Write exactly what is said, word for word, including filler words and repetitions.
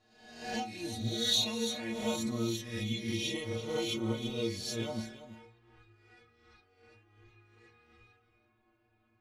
These new SolarTrain customers, and you can shape a pressure regulated system.